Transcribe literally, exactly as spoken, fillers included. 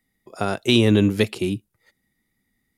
uh, Ian and Vicky.